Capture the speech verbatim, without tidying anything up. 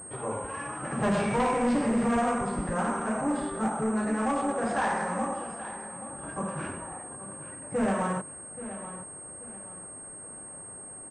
Θα σου πω και είσαι την φορά ακουστικά, ακούς, να δυναμώσουμε τα σάιτς, όμως. Τι ωραία, μάνα.